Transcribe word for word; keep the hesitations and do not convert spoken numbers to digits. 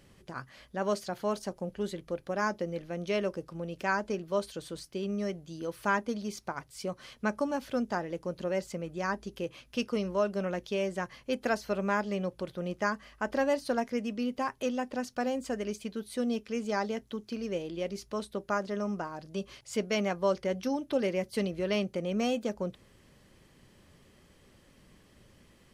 La vostra forza, ha concluso il porporato, è nel Vangelo che comunicate, il vostro sostegno è Dio, fategli spazio. Ma come affrontare le controversie mediatiche che coinvolgono la Chiesa e trasformarle in opportunità attraverso la credibilità e la trasparenza delle istituzioni ecclesiali a tutti i livelli, ha risposto padre Lombardi, sebbene a volte ha aggiunto le reazioni violente nei media contro